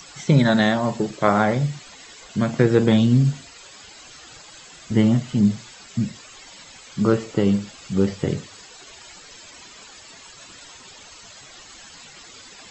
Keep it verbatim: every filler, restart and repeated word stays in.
Ensina, né? O pai. Uma coisa bem, bem assim. Gostei, gostei.